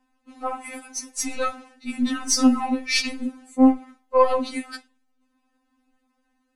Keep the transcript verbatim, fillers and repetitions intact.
Variante Ziele, die internationale Stimme von Orangieren.